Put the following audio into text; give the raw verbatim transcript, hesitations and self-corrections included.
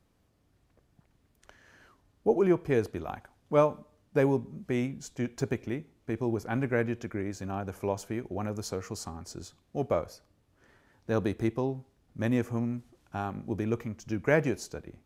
What will your peers be like? Well, they will be typically people with undergraduate degrees in either philosophy or one of the social sciences, or both. There'll be people, many of whom um, will be looking to do graduate study